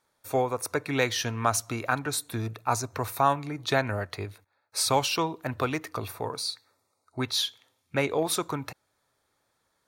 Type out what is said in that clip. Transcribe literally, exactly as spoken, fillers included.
for that speculation must be understood as a profoundly generative, social and political force, which may also contain